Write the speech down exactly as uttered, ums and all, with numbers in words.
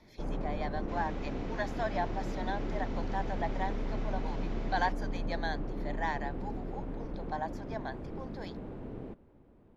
Fisica e avanguardie, una storia appassionante raccontata da grandi capolavori. Palazzo dei Diamanti, Ferrara, w w w punto palazzo diamanti punto i t.